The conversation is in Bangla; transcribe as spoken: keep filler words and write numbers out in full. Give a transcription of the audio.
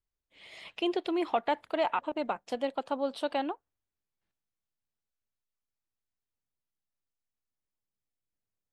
কিন্তু তুমি হঠাৎ করে আভাবে বাচ্চাদের কথা বলছো কেন?